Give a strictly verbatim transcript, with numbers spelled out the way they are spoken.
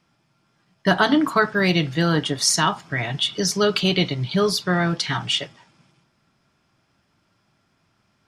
The unincorporated village of South Branch is located in Hillsborough Township.